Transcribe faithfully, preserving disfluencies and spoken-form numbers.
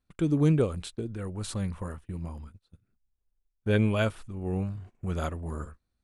to the window and stood there whistling for a few moments, and then left the room without a word.